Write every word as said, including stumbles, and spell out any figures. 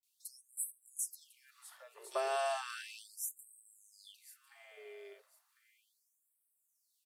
va